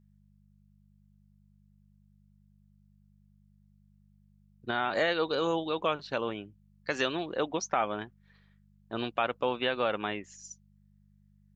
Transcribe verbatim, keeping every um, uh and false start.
Ah, é, eu, eu, eu gosto de Halloween. Quer dizer, eu não, eu gostava, né? Eu não paro pra ouvir agora, mas